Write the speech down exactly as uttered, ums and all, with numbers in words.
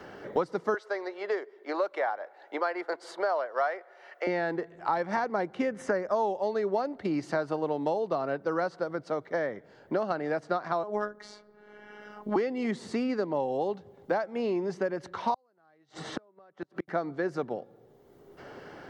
What's the first thing that you do? You look at it. You might even smell it, right? And I've had my kids say, oh, only one piece has a little mold on it. The rest of it's okay. No, honey, that's not how it works. When you see the mold, that means that it's colonized so much it's become visible.